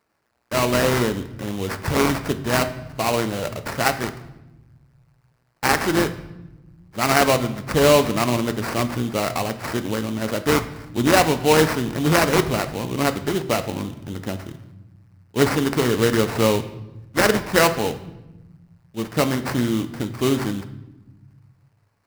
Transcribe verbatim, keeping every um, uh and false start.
L A and, and was tased to death following a, a traffic accident. I don't have all the details, and I don't want to make assumptions. I, I like to sit and wait on that. I think when you have a voice, and, and we have a platform, we don't have the biggest platform in, in the country. We're a syndicated radio, so you got to be careful with coming to conclusions